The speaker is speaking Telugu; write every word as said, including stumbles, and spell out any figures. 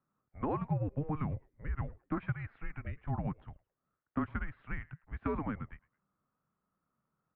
నాలుగవ బొమ్మలో మీరు ట్రెషరీ స్ట్రీట్ ని చూడవచ్చు. Treasury street విశాలమైనది.